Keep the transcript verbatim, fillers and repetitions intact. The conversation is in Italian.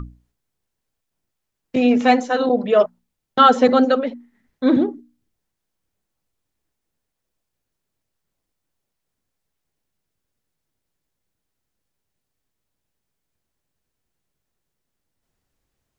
Sì, senza dubbio. No, secondo me. Mhm.